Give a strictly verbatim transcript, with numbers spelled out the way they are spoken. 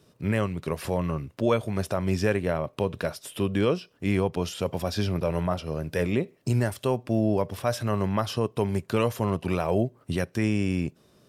νέων μικροφώνων που έχουμε στα μιζέρια podcast studios ή όπως αποφασίσω να τα ονομάσω εν τέλει. Είναι αυτό που αποφάσισα να ονομάσω το μικρόφωνο του λαού, γιατί